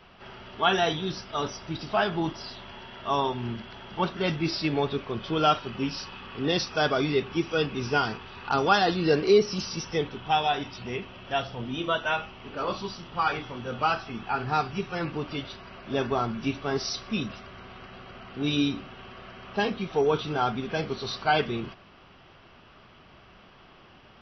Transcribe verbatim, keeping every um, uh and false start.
while I use a fifty-five volt um, botnet D C motor controller for this. The next time I use a different design, and while I use an A C system to power it today, that's from the inverter, you can also power it from the battery and have different voltage level and different speed. We thank you for watching our video. Thank you for subscribing.